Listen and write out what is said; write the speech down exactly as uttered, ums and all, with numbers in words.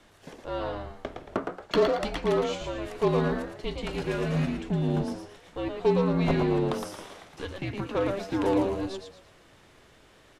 Um, gently push my color tinting evaluating tools, my color wheels, and paper types through all of this